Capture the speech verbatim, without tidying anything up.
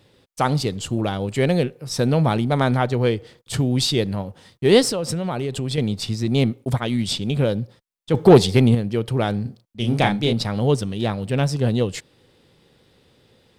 彰显出来，我觉得那个神通法力慢慢它就会出现哦。有些时候神通法力的出现，你其实你也无法预期，你可能就过几天，你可能就突然灵感变强了或怎么样。我觉得那是一个很有趣。